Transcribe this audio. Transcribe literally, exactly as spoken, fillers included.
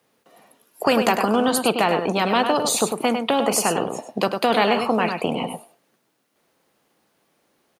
Cuenta con un hospital llamado Subcentro de Salud Doctor Alejo Martínez.